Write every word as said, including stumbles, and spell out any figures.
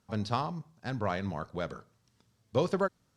Tom and Brian Mark Weber. Both of our